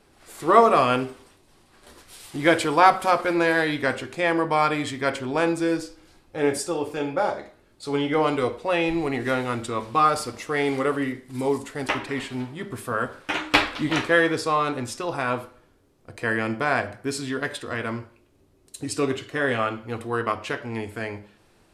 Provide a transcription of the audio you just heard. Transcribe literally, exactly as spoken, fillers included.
throw it on. You got your laptop in there, you got your camera bodies, you got your lenses, and it's still a thin bag. So when you go onto a plane, when you're going onto a bus, a train, whatever mode of transportation you prefer, you can carry this on and still have a carry-on bag. This is your extra item. You still get your carry-on. You don't have to worry about checking anything.